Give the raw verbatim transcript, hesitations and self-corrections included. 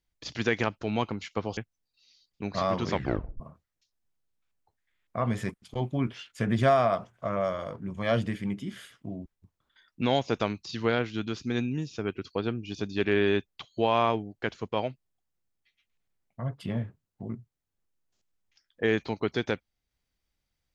C'est plus agréable pour moi comme je suis pas forcé. Donc c'est Ah plutôt oui. sympa. Ah, Ah, mais c'est trop cool. C'est déjà euh, le voyage définitif ou... Non, c'est un petit voyage de deux semaines et demie, ça va être le troisième. J'essaie d'y aller trois ou quatre fois par an. Ah, tiens, cool. Et de ton côté, t'as